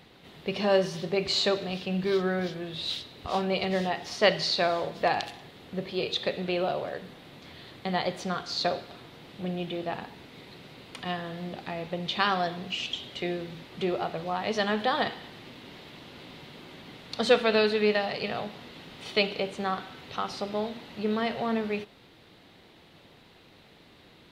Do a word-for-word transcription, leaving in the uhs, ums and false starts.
because the big soap-making gurus on the internet said so, that the pH couldn't be lowered, and that it's not soap when you do that. And I've been challenged to do otherwise, and I've done it. So for those of you that, you know, think it's not possible, you might want to re-